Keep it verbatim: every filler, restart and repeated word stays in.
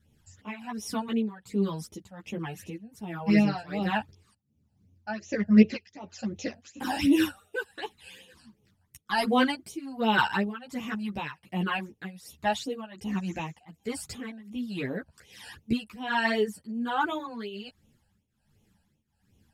I have so many more tools to torture my students. I always yeah, enjoy well, that. I've certainly picked up some tips. I know. I wanted to. Uh, I wanted to have you back, and I, I especially wanted to have you back at this time of the year, because not only